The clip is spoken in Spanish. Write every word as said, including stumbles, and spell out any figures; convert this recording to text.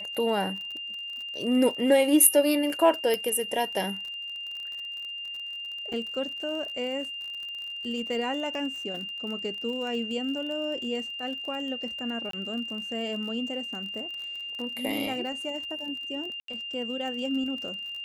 actúa. No, no he visto bien el corto, ¿de qué se trata? El corto es literal la canción, como que tú vas viéndolo y es tal cual lo que está narrando, entonces es muy interesante. Ok. Y la gracia de esta canción es que dura diez minutos,